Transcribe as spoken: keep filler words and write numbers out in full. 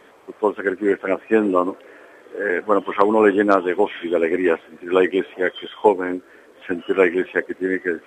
pues, todo el sacrificio que están haciendo, ¿no? Eh, bueno, pues a uno le llena de gozo y de alegría sentir la Iglesia que es joven, sentir la Iglesia que tiene que